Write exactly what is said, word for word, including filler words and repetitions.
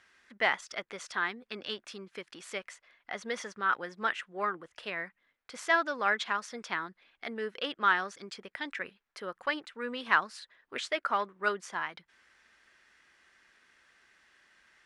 Best at this time, in eighteen fifty-six, as Missus Mott was much worn with care, to sell the large house in town and move eight miles into the country to a quaint, roomy house which they called Roadside.